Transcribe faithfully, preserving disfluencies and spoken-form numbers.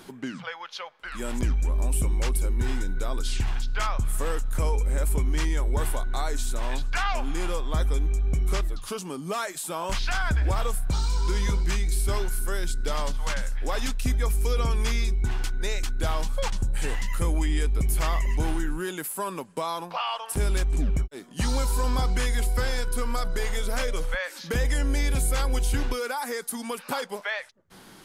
Play with your bitch. Young nigga on some multi-million dollar shit. Fur coat, half a million worth of ice on. Lit up like a cut the Christmas lights on. Shining. Why the f do you be so fresh, dawg? Why you keep your foot on these neck, dawg? Cause we at the top, but we really from the bottom. bottom. Tell it, hey, you went from my biggest fan to my biggest hater. Facts. Begging me to sign with you, but I had too much paper. Facts.